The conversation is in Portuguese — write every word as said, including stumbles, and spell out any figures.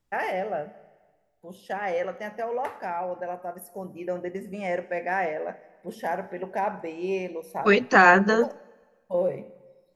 A ela, puxar ela, tem até o local onde ela estava escondida, onde eles vieram pegar ela, puxaram pelo cabelo, sabe? Coitada. Foi.